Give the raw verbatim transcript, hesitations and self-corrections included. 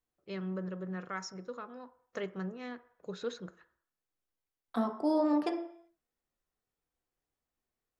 yang bener-bener ras gitu, kamu treatmentnya khusus nggak? Aku mungkin